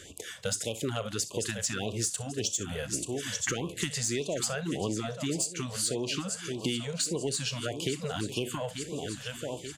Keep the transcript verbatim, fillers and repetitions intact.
Das Treffen habe das Potenzial, historisch zu werden. Trump kritisierte auf seinem Online-Dienst Truth Social die jüngsten russischen Raketenangriffe auf